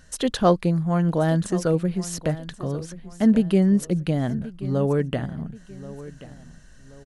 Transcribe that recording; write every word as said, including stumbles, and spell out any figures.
Mister Tulkinghorn glances over his spectacles and begins again, lower down.